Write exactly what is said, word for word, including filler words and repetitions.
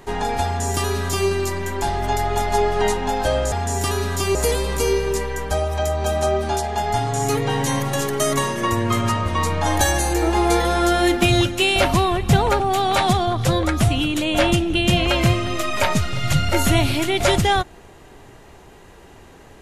जुदा